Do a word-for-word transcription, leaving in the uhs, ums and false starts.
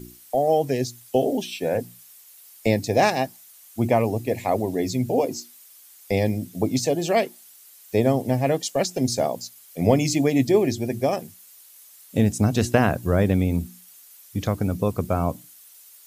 all this bullshit. And to that, we got to look at how we're raising boys. And what you said is right. They don't know how to express themselves. And one easy way to do it is with a gun. And it's not just that, right? I mean, you talk in the book about